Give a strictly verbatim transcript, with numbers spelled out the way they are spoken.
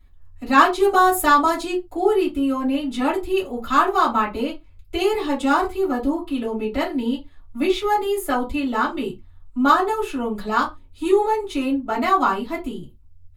રાજ્યમાં સામાજિક કુરીતિઓને જડથી ઉખાડવા માટે તેર હજારથી વધુ કિલોમીટરની વિશ્વની સૌથી લાંબી માનવ શૃંખલા હ્યુમન ચેઇન બનાવાઈ હતી.